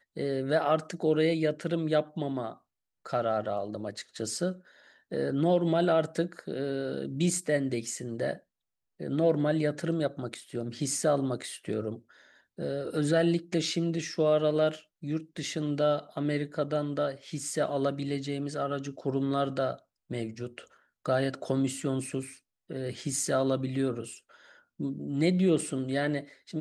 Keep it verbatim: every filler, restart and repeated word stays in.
Eee, ve artık oraya yatırım yapmama kararı aldım açıkçası. Eee, normal artık, eee, BIST endeksinde, eee, normal yatırım yapmak istiyorum, hisse almak istiyorum. Eee, özellikle şimdi şu aralar yurt dışında, Amerika'dan da hisse alabileceğimiz aracı kurumlar da mevcut. Gayet komisyonsuz, eee, hisse alabiliyoruz. Ne diyorsun? Yani şimdi